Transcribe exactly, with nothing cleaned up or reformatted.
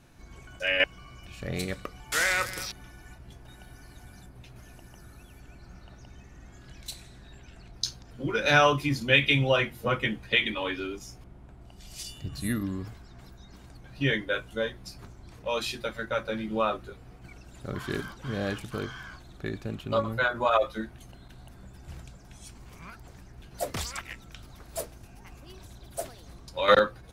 Shape. Who the hell keeps making like fucking pig noises? It's you. Hearing that, right? Oh shit, I forgot I need water. Oh shit. Yeah, I should like pay attention. Oh, and water. Orp.